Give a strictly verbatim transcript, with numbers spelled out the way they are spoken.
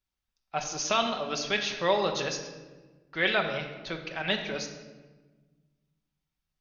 As the son of a Swiss horologist, Guillaume took an interest